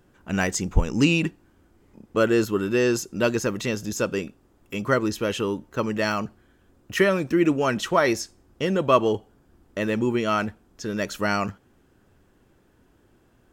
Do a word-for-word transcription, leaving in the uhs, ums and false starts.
a nineteen-point lead. But it is what it is. Nuggets have a chance to do something incredibly special, coming down, trailing three to one twice in the bubble, and then moving on to the next round.